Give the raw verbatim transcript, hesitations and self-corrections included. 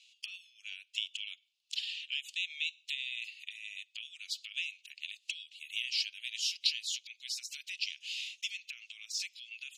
Paura, titola. L'A F D mette eh, paura, spaventa gli elettori e riesce ad avere successo con questa strategia, diventando la seconda